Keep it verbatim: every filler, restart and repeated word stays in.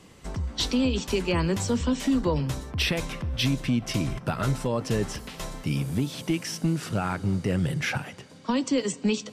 Stehe ich dir gerne zur Verfügung. ChatGPT beantwortet die wichtigsten Fragen der Menschheit. Heute ist nicht